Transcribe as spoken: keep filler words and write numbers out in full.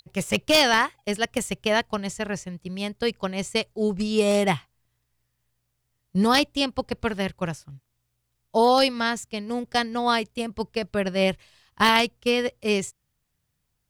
que se queda es la que se queda con ese resentimiento y con ese hubiera. No hay tiempo que perder, corazón. Hoy más que nunca no hay tiempo que perder. Hay que, es,